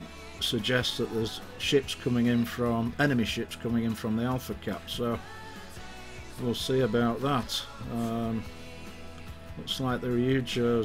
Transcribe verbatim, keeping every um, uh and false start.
suggests that there's ships coming in from enemy ships coming in from the Alpha Cap, so we'll see about that. Um, looks like there are huge uh,